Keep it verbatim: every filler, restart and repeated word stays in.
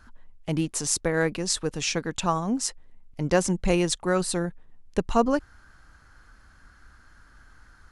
and eats asparagus with a sugar tongs and doesn't pay his grocer, the public